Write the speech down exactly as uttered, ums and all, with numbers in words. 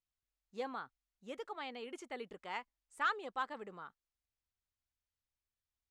ஏம்மா, எதுக்குமா என்ன இடிச்சு தள்ளிட்டு இருக்க? சாமிய பாக்க விடுமா.